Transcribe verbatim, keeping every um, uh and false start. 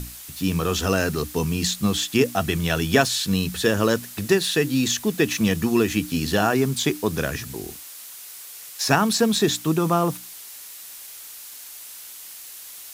Tím rozhlédl po místnosti, aby měl jasný přehled, kde sedí skutečně důležití zájemci o dražbu. Sám jsem si studoval v